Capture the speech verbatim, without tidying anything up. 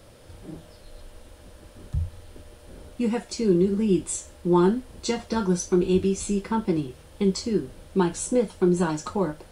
You have two new leads. One, Jeff Douglas from A B C Company, and two, Mike Smith from Zeiss Corp.